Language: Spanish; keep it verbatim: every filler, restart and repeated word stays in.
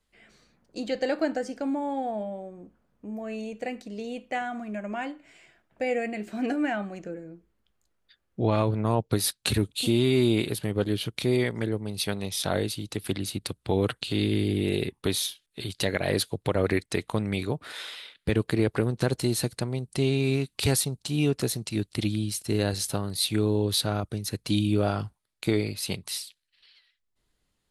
Y yo te lo cuento así como muy tranquilita, muy normal, pero en el fondo me da muy duro. Wow, no, pues creo que es muy valioso que me lo menciones, ¿sabes? Y te felicito porque, pues, y te agradezco por abrirte conmigo, pero quería preguntarte exactamente qué has sentido, ¿te has sentido triste, has estado ansiosa, pensativa? ¿Qué sientes?